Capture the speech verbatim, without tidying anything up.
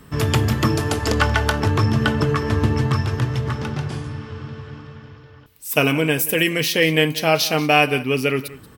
سلامونه ستړي مشئ. نن چهارشنبه د دوه زره